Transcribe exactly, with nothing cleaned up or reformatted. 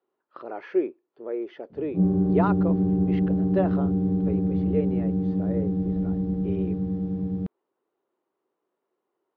Хороши твои шатры, Яков, Мишканатеха, твои поселения, Израиль, Израиль. И